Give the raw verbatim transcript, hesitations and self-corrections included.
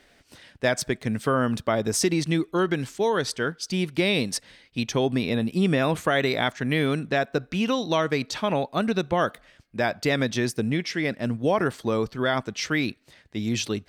That's been confirmed by the city's new urban forester, Steve Gaines. He told me in an email Friday afternoon that the beetle larvae tunnel under the bark that damages the nutrient and water flow throughout the tree. They usually